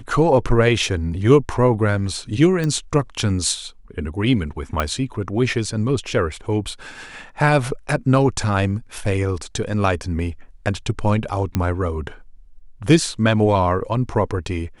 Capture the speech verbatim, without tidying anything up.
cooperation, your programs, your instructions, in agreement with my secret wishes and most cherished hopes, have at no time failed to enlighten me and to point out my road. This memoir on property